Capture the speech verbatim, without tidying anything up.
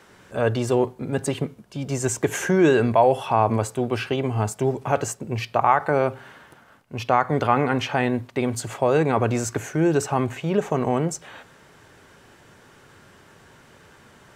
die so mit sich, die dieses Gefühl im Bauch haben, was du beschrieben hast. Du hattest eine starke, einen starken Drang anscheinend, dem zu folgen, aber dieses Gefühl, das haben viele von uns.